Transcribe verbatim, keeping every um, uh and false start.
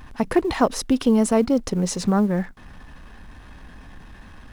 I couldn't help speaking as I did to Missus Munger.